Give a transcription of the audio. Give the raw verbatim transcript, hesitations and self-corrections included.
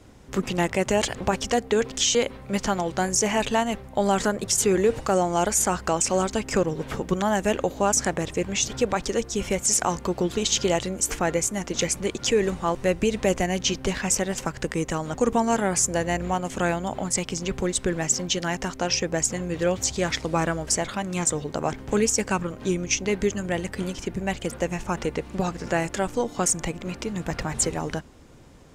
Bugünə qədər Bakıda dörd kişi metanoldan zəhərlənib. Onlardan ikisi ölüb, qalanları sağ qalsalar da kör olub. Bundan əvvəl Oxuaz xəbər vermişdi ki, Bakıda keyfiyyətsiz alkoqollu içkilərin istifadəsi nəticəsində iki ölüm hal və bir bədənə ciddi xəsarət faktı qeydə alınıb. Qurbanlar arasında Nərimanov rayonu on səkkizinci polis bölməsinin cinayət axtarış şöbəsinin müdiri otuz iki yaşlı Bayramov Sərxan Niyazoğlu da var. Polis dekabrın iyirmi üçündə bir nömrəli klinik tibbi mərkəzdə vəfat edib. Bu haqda da ətraflı Oxuazın təqdim etdiyi növbəti materialdır.